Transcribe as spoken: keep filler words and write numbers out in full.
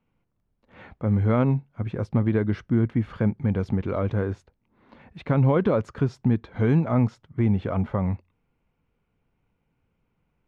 Beim Hören habe ich erst mal wieder gespürt, wie fremd mir das Mittelalter ist. Ich kann heute als Christ mit Höllenangst wenig anfangen.